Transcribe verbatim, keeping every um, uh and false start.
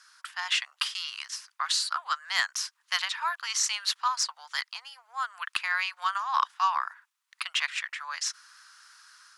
old-fashioned keys are so immense that it hardly seems possible that any one would carry one off, or, conjectured Joyce.